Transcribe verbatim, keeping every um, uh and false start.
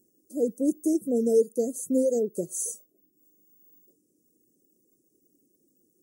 Rhoi bwydydd mewn oergell neu rewgell.